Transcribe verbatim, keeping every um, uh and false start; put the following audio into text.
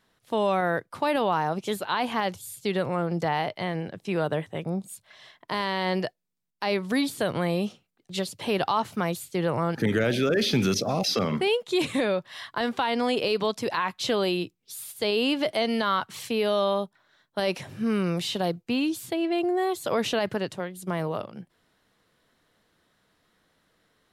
for quite a while because I had student loan debt and a few other things. And I recently just paid off my student loan. Congratulations. It's awesome. Thank you. I'm finally able to actually save and not feel like, hmm, should I be saving this or should I put it towards my loan?